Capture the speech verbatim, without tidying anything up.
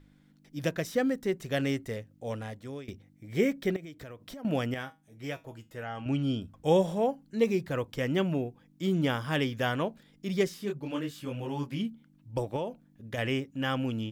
Ithaka cia mĩtĩ ĩtiganĩte ona njũĩ, gĩkĩ nĩ gĩikaro kĩa mwanya gĩa kũgitĩra munyi. Oho nĩ gĩikaro kĩa nyamũ inya harĩ ithano iria ciĩ ngumo nĩcio mũrũthi, mbogo, ngarĩ na munyi